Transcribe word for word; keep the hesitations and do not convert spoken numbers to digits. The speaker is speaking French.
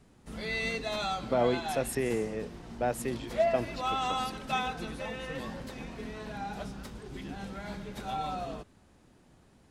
Bah oui, ça c'est... Bah c'est juste un petit peu de chance.